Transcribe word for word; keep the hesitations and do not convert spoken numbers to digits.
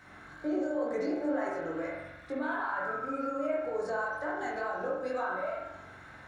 ပြည်သူကိုဂတိပြုလိုက်သလိုပဲဒီမှာဒီပြည်သူရဲ့ကိုစားတတ်နိုင်တော့လုပ်ပေးပါမယ်